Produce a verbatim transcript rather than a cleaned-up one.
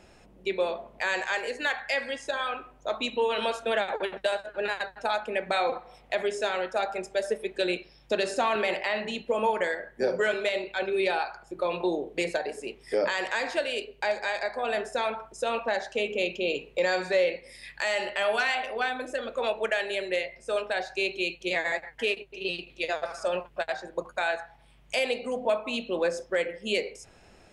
And, and it's not every sound, so people must know that we're not, we're not talking about every sound, we're talking specifically to the soundman and the promoter yeah. who bring men to New York to come boo, basically. Yeah. And actually, I, I, I call them Sound Soundclash K K K, you know what I'm saying? And, and why why I say I come up with that name there, Soundclash K K K or K K K or Soundclash is because any group of people will spread hate